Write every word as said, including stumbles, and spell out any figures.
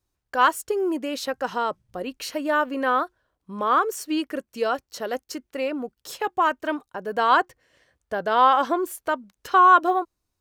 Casting निदेशकः परीक्षया विना मां स्वीकृत्य चलच्चित्रे मुख्यपात्रम् अददात् तदा अहं स्तब्धा अभवम्।